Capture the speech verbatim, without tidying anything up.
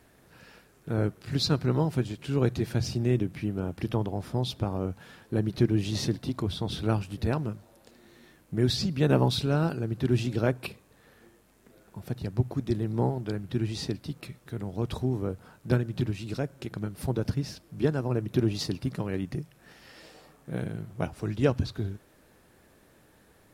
Euh, plus simplement, en fait, j'ai toujours été fasciné depuis ma plus tendre enfance par euh, la mythologie celtique au sens large du terme, mais aussi bien avant cela, la mythologie grecque. En fait, il y a beaucoup d'éléments de la mythologie celtique que l'on retrouve dans la mythologie grecque, qui est quand même fondatrice, bien avant la mythologie celtique en réalité. Euh, voilà, faut le dire parce que